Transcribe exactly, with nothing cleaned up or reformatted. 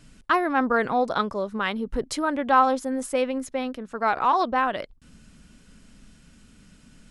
I remember an old uncle of mine who put two hundred dollars in the savings bank and forgot all about it.